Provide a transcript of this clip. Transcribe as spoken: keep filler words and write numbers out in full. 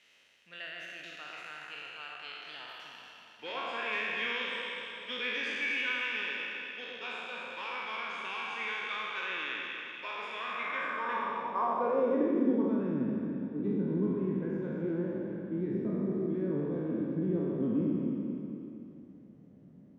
मुलविस थी जो पाकिस्तान के मफाद के खिलाफ थी। बहुत सारी एनजीओ जो रजिस्ट्री की जा रही हैं, वो दस दस बारह बारह साल से यहाँ काम कर रही हैं, पाकिस्तान की किस मुल्क काम कर रही है ये भी किसी को पता नहीं है। तो जिस हुकूमत ने ये फैसला किया है कि ये सब कुछ क्लियर होगा, ये कुछ भी अब मजीद